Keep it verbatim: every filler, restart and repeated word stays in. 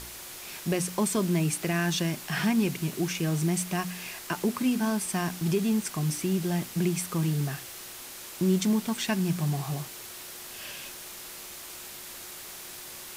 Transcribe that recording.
Bez osobnej stráže hanebne ušiel z mesta a ukrýval sa v dedinskom sídle blízko Ríma. Nič mu to však nepomohlo.